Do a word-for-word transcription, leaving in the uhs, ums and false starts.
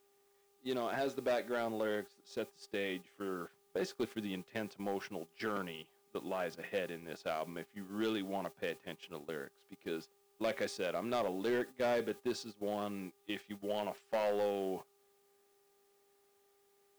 you know, it has the background lyrics that set the stage for, basically for the intense emotional journey that lies ahead in this album if you really want to pay attention to lyrics. Because, like I said, I'm not a lyric guy, but this is one, if you want to follow